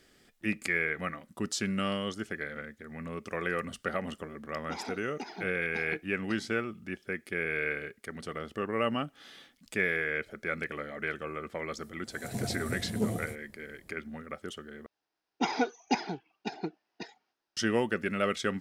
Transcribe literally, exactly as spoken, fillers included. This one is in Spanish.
Y que, bueno, Kuchin nos dice que, que bueno, troleo nos pegamos con el programa exterior. Eh, y en Whistle dice que, que muchas gracias por el programa, que efectivamente que lo de Gabriel con el Fábulas de Peluche, que, que ha sido un éxito, eh, que, que es muy gracioso. Que Sigo, que tiene la versión